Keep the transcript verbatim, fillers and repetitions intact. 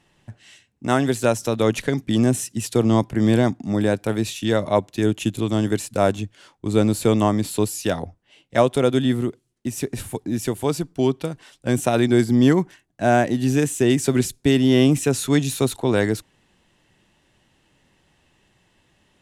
na Universidade Estadual de Campinas e se tornou a primeira mulher travesti a obter o título da universidade usando o seu nome social. É autora do livro E Se, e Se Eu Fosse Puta, lançado em dois mil e dezesseis, sobre experiência sua e de suas colegas.